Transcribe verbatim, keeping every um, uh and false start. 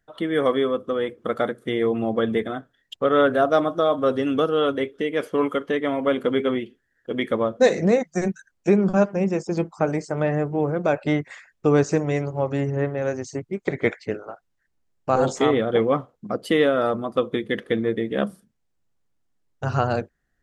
आपकी भी हॉबी मतलब एक प्रकार की वो मोबाइल देखना, पर ज्यादा मतलब आप दिन भर देखते हैं क्या, स्क्रॉल करते हैं क्या मोबाइल, कभी कभी, कभी कभार? नहीं नहीं, दिन दिन भर नहीं, जैसे जो खाली समय है वो है, बाकी तो वैसे मेन हॉबी है मेरा जैसे कि क्रिकेट खेलना बाहर ओके, शाम अरे को। वाह, अच्छे अ, मतलब क्रिकेट खेल लेते हैं क्या आप? हाँ,